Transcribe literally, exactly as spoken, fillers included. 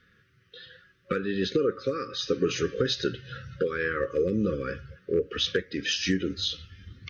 But it is not a class that was requested by our alumni or prospective students.